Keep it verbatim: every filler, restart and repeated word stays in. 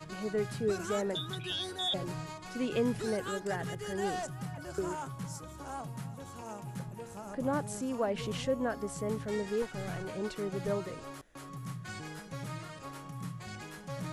hitherto examined, and to the infinite regret of her niece, who could not see why she should not descend from the vehicle and enter the building.